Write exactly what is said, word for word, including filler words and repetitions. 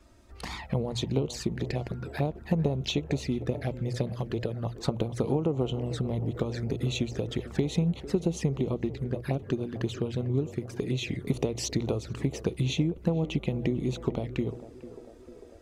And once it loads, simply tap on the app and then check to see if the app needs an update or not. Sometimes the older version also might be causing the issues that you are facing, so just simply updating the app to the latest version will fix the issue. If that still doesn't fix the issue, then what you can do is go back to your